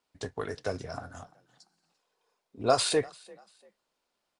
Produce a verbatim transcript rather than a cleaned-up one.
quella italiana. La seconda